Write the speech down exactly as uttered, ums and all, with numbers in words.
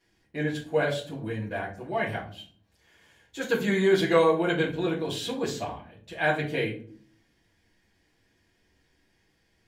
in its quest to win back the White House. Just a few years ago, it would have been political suicide to advocate